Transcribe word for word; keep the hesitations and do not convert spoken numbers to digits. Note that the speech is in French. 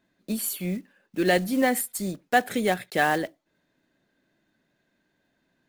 issu de la dynastie patriarcale